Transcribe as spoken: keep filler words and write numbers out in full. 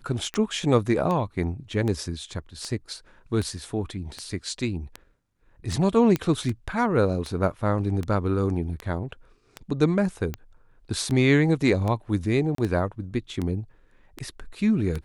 Construction of the ark in Genesis chapter six, verses fourteen to sixteen, is not only closely parallel to that found in the Babylonian account, but the method, the smearing of the ark within and without with bitumen, is peculiar